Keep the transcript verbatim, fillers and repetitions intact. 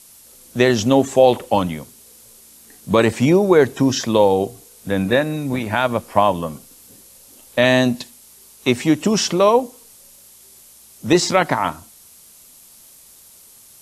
there's no fault on you. But if you were too slow, then then we have a problem. And if you're too slow, this rak'ah